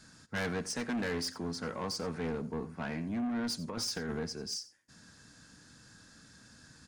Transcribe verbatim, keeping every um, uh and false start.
Private secondary schools are also available via numerous bus services.